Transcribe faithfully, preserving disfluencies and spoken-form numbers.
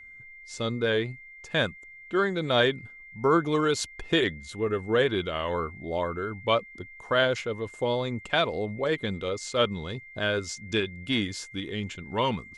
Sunday, tenth. During the night, burglarious pigs would have raided our larder, but the crash of a falling kettle wakened us suddenly, as did geese the ancient Romans.